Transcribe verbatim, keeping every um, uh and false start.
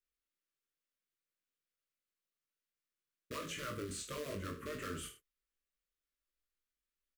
Once you have installed your printers,